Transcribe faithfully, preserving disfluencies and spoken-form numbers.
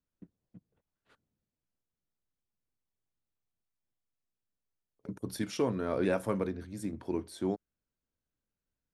Im Prinzip schon, ja. Ja, vor allem bei den riesigen Produktionen.